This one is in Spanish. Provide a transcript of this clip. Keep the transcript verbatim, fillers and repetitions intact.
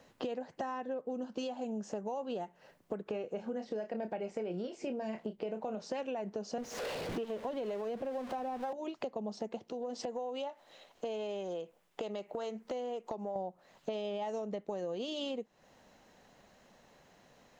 quiero estar unos días en Segovia porque es una ciudad que me parece bellísima y quiero conocerla. Entonces dije, oye, le voy a preguntar a Raúl, que como sé que estuvo en Segovia, eh, que me cuente como eh, a dónde puedo ir.